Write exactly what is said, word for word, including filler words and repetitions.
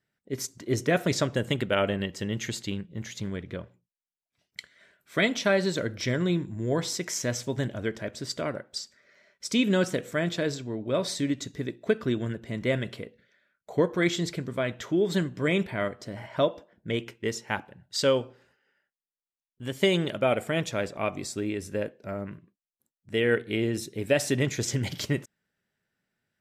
it's it's definitely something to think about, and it's an interesting interesting way to go. Franchises are generally more successful than other types of startups. Steve notes that franchises were well suited to pivot quickly when the pandemic hit. Corporations can provide tools and brainpower to help make this happen. So the thing about a franchise, obviously, is that um, there is a vested interest in making it.